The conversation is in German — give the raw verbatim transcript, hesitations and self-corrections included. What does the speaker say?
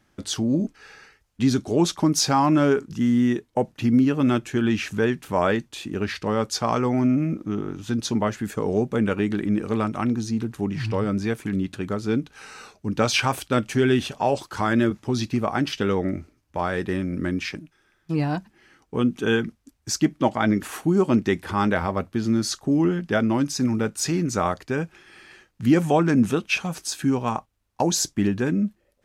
zu. Diese Großkonzerne, die optimieren natürlich weltweit ihre Steuerzahlungen, äh, sind zum Beispiel für Europa in der Regel in Irland angesiedelt, wo die mhm. Steuern sehr viel niedriger sind. Und das schafft natürlich auch keine positive Einstellung bei den Menschen. Ja. Und äh, es gibt noch einen früheren Dekan der Harvard Business School, der neunzehnhundertzehn sagte, wir wollen Wirtschaftsführer ausbilden,